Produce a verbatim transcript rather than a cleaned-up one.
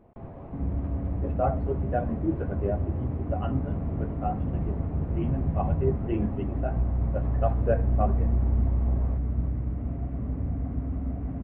Der stark zurückgegangene Güterverkehr bedient unter anderem über die Bahnstrecke Bremen-Farge-Bremen-Wegler das Kraftwerk Farge.